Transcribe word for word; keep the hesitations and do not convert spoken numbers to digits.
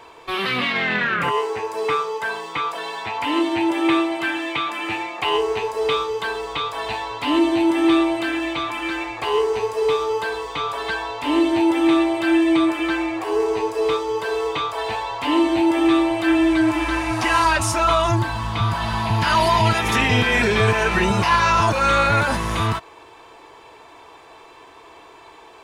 Every hour